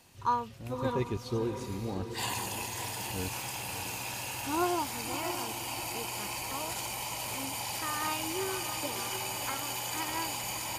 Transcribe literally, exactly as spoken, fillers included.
Uh, the I little... think they could still eat some more. Oh, there.